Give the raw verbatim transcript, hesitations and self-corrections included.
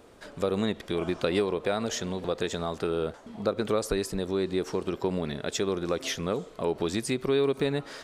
Va rămâne pe orbita europeană și nu va trece în altă. Dar pentru asta este nevoie de eforturi comune a celor de la Chișinău, a opoziției pro-europene,